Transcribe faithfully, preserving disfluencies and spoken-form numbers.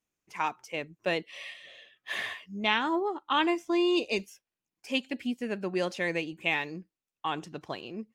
top tip. But now, honestly, it's take the pieces of the wheelchair that you can onto the plane.